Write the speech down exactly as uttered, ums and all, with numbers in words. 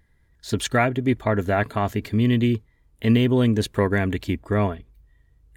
Subscribe to be part of That Coffee community, enabling this program to keep growing.